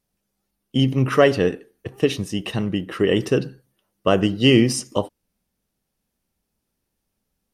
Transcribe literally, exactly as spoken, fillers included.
Even greater efficiency can be created by the use of